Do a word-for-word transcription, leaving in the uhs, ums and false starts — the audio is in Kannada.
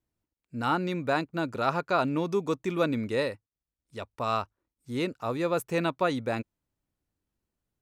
ನಾನ್ ನಿಮ್ ಬ್ಯಾಂಕ್ನ ಗ್ರಾಹಕ ಅನ್ನೋದೂ ಗೊತ್ತಿಲ್ವಾ ನಿಮ್ಗೆ? ಯಪ್ಪಾ ಏನ್ ಅವ್ಯವಸ್ಥೆನಪ ಈ ಬ್ಯಾಂಕ್!